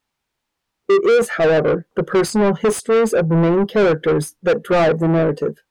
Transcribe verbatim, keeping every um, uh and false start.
It is, however, the personal histories of the main characters that drive the narrative.